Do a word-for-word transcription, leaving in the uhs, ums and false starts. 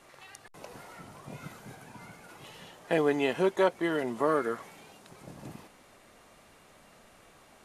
Hey, when you hook up your inverter,